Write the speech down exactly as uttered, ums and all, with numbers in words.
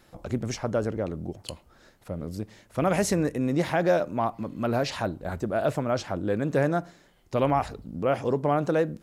اكيد مفيش حد عايز يرجع للجوع صح فاهم قصدي. فانا بحس ان ان دي حاجه ما لهاش حل، يعني هتبقى قفه ما لهاش حل، لان انت هنا طالما رايح اوروبا معناها انت لعيب